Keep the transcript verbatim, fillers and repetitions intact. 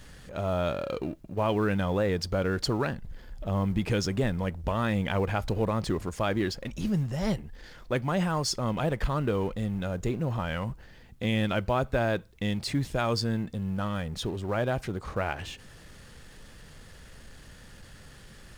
uh, while we're in L A, it's better to rent. Um, because again, like buying, I would have to hold on to it for five years. And even then, like my house, um, I had a condo in uh, Dayton, Ohio, and I bought that in two thousand nine. So it was right after the crash.